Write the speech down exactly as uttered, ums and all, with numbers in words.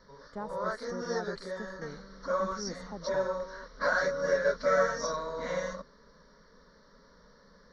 Jasper stood rather stiffly and threw his head back.